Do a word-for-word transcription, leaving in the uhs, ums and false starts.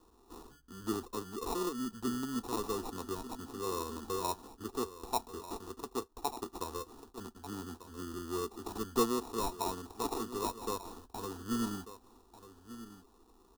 the, uh, how the, the nuclearization of the oxygen to learn, there are little pockets, little pockets of it, and it's really, really good. It's the diversity I find, especially the actor, on a really